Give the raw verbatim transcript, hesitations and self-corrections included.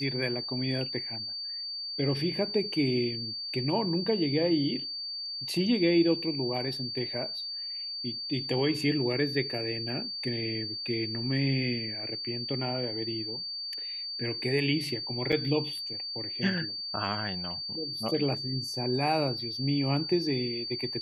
decir, de la comida tejana. Pero fíjate que, que no, nunca llegué a ir. Sí llegué a ir a otros lugares en Texas y, y te voy a decir lugares de cadena que, que no me arrepiento nada de haber ido, pero qué delicia, como Red Lobster, por ejemplo. Ay, no. No, Lobster, las ensaladas, Dios mío, antes de, de que te